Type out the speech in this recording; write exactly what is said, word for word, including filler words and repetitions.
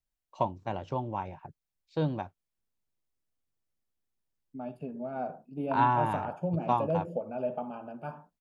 ของแต่ละช่วงวัยอะครับซึ่งแบบหมายถึงว่าเรียนอ่าภาษาช่วงถูกไหนจะได้ต้องครับผลอะไรประมาณนั้นปะ